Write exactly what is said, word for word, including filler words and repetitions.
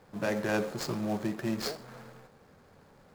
Baghdad for some more V Ps.